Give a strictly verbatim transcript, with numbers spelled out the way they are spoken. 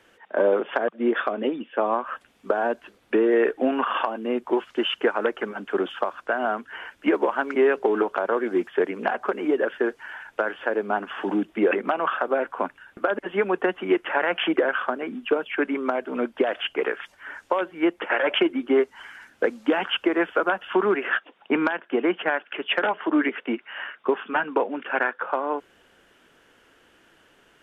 فردی خانه ای ساخت، بعد به اون خانه گفتش که حالا که من تو رو ساختم بیا با هم یه قول و قراری بگذاریم، نکنه یه دفعه بر سر من فرود بیاری، منو خبر کن. بعد از یه مدتی یه ترکی در خانه ایجاد شد، این مرد اونو گچ گرفت، باز یه ترک دیگه و گچ گرفت و بعد فرو ریخت. این مرد گله کرد که چرا فرو ریختی؟ گفت من با اون ترک ها